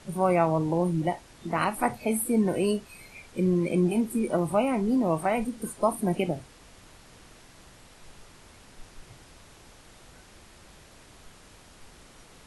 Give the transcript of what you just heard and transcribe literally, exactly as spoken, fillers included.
رفيع والله لا، ده عارفه تحسي انه ايه، ان ان انت رفيع. مين رفيع دي؟ بتخطفنا كده.